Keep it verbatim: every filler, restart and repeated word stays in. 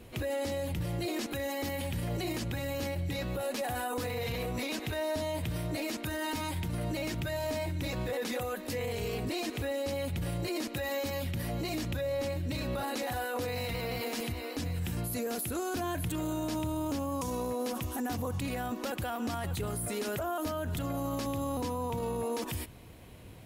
Nipe, nipe, nipe, nipagawe. Nipe, nipe, nipe, nipe vyote. Nipe, nipe, nipe, nipagawe. Sio sura tu anavutia mpaka macho, sio roho tu